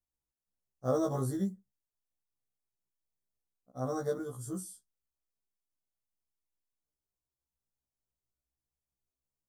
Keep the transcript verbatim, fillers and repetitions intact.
هل انا برازيلي؟ هل انا جابريل خصوص؟